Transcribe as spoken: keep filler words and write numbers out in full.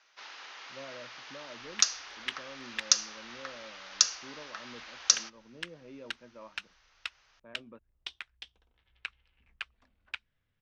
لا لا اسمها أديل، ودي كمان مغنية مشهورة وعملت أكتر من أغنية هي وكذا واحدة، فاهم؟ بس